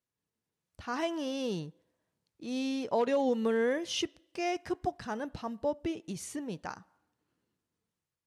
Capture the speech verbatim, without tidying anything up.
다행히 이 어려움을 쉽게 극복하는 방법이 있습니다.